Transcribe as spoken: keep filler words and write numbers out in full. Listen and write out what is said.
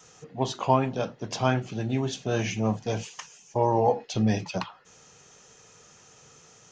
was coined at the time for the newest version of the phorotmeter.